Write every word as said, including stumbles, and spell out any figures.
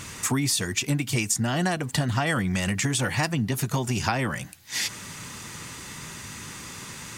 Research indicates nine out of ten hiring managers are having difficulty hiring.